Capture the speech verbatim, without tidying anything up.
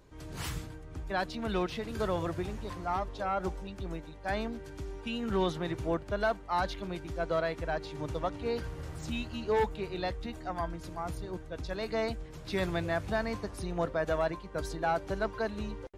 कराची में load shedding और ओवरबिलिंग के खिलाफ चार रुकनी कमेटी कायम, तीन रोज में रिपोर्ट तलब। आज कमेटी का दौरा कराची मुतवक्के। सीईओ के इलेक्ट्रिक अवामी समाज से उठकर चले गए। चेयरमैन नेपला ने तकसीम और पैदावारी की तफसीलात तलब कर ली।